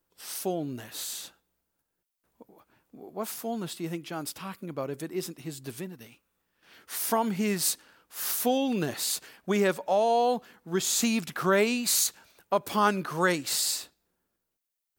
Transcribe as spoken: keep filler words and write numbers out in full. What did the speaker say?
fullness. What fullness do you think John's talking about if it isn't his divinity? From his fullness, we have all received grace upon grace.